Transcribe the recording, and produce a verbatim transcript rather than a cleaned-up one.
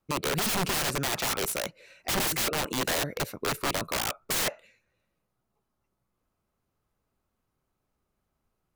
me do. He doesn't count as a match, obviously. And his goat won't either if, if we don't go out. But